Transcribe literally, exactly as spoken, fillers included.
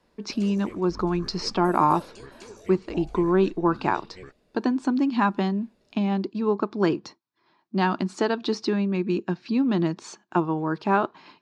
Routine was going to start off with a great workout, but then something happened and you woke up late. Now, instead of just doing maybe a few minutes of a workout,